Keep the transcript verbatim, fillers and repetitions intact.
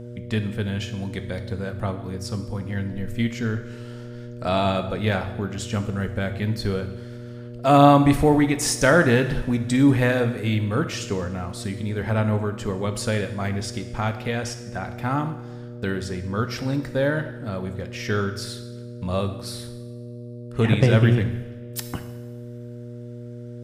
we didn't finish, and we'll get back to that probably at some point here in the near future. Uh, but yeah, we're just jumping right back into it. Um, before we get started, we do have a merch store now. So you can either head on over to our website at mind escape podcast dot com. There's a merch link there. Uh, we've got shirts, mugs, hoodies, yeah, everything.